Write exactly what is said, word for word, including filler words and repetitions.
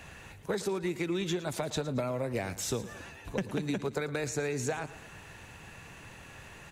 Questo vuol dire che Luigi ha una faccia da bravo ragazzo, quindi potrebbe essere esatto.